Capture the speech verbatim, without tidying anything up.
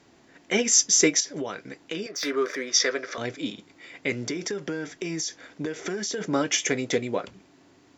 X six one eight zero three seven five E and date of birth is the first of March twenty twenty-one.